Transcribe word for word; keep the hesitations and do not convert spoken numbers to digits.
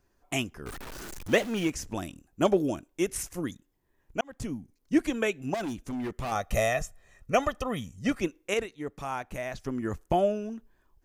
Anchor. Let me explain. Number one, it's free. Number two, you can make money from your podcast. Number three, you can edit your podcast from your phone